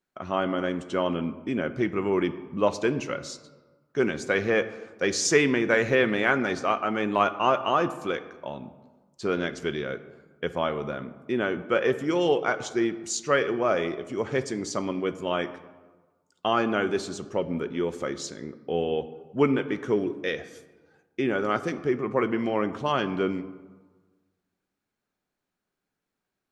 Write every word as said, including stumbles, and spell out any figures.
hi, my name's John, and you know, people have already lost interest. Goodness, they hear, they see me, they hear me, and they start. I mean, like I, I'd flick on to the next video if I were them, you know. But if you're actually straight away, if you're hitting someone with like, I know this is a problem that you're facing, or wouldn't it be cool if, you know, then I think people will probably be more inclined. And